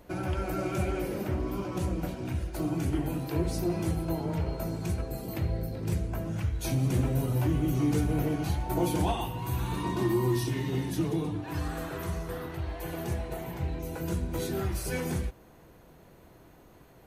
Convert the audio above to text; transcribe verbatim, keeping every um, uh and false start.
我说话，我心中相信。